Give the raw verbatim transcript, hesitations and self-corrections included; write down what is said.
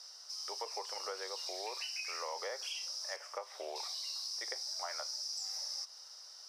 दो पर फोर से मल्टीप्लाई जाएगा फोर लॉग एक्स, एक्स का फोर, ठीक है, माइनस